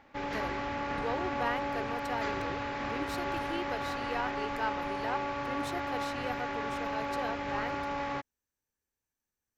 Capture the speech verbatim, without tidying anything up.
उत्तरम् द्वौ ब्याङ्क् कर्मचारिणौ, विंशतिः वर्षीया एका महिला, त्रिंशत् वर्षीयः पुरुषः च ब्याङ्क्